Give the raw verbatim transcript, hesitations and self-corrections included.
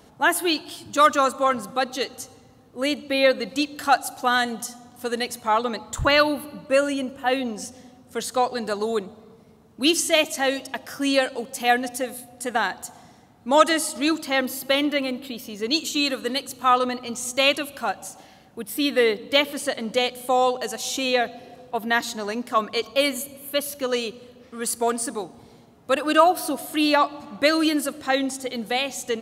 Last week, George Osborne's budget laid bare the deep cuts planned for the next Parliament, twelve billion pounds for Scotland alone. We've set out a clear alternative to that. Modest, real-term spending increases in each year of the next Parliament, instead of cuts, would see the deficit and debt fall as a share of national income. It is fiscally responsible, but it would also free up billions of pounds to invest in